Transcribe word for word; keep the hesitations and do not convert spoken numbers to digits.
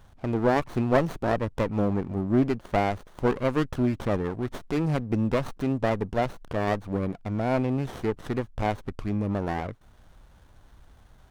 and the rocks in one spot at that moment were rooted fast forever to each other, which thing had been destined by the blessed gods when a man in his ship should have passed between them alive.